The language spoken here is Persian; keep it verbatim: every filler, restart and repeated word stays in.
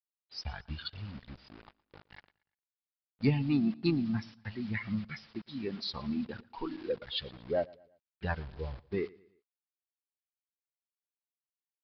سعدی خیلی زیاد داده. یعنی این مسئله همبستگی انسانی در کل بشریت در واقع